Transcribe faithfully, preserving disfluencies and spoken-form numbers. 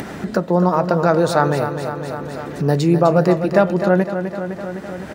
તત્વોનો આતંક આવ્યો સામે. નજીવી બાબતે પિતા પુત્રને